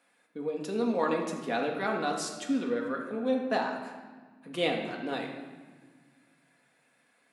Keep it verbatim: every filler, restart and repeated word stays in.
We went in the morning to gather ground nuts to the river and went back again that night.